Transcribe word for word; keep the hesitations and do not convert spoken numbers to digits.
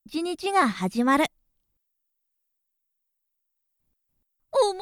一日が始まる。思